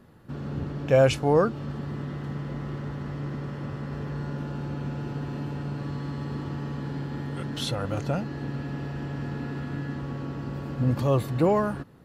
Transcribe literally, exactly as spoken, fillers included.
Dashboard. Oops, sorry about that. I'm going to close the door.